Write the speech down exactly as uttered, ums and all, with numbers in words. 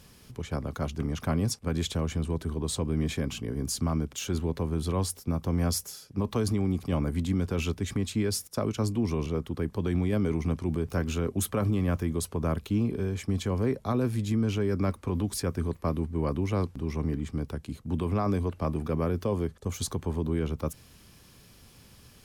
posiada każdy mieszkaniec, dwadzieścia osiem złotych od osoby miesięcznie, więc mamy trzyzłotowy wzrost, natomiast no to jest nieuniknione. Widzimy też, że tych śmieci jest cały czas dużo, że tutaj podejmujemy różne próby także usprawnienia tej gospodarki y, śmieciowej, ale widzimy, że jednak produkcja tych odpadów była duża, dużo mieliśmy takich budowlanych odpadów gabarytowych. To wszystko powoduje, że ta